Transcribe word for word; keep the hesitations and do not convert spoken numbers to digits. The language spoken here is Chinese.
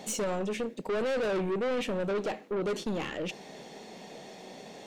行，就是国内的舆论什么都压捂得挺严。